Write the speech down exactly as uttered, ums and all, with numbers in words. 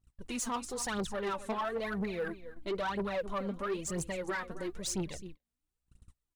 But these hostile sounds were now far in their rear, and died away upon the breeze as they rapidly proceeded.